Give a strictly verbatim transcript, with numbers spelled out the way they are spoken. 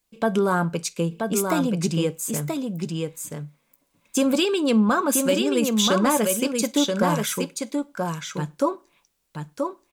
под лампочкой под и, стали греться. и стали греться. Тем временем мама Тем сварила из пшена рассыпчатую кашу. кашу. Потом, потом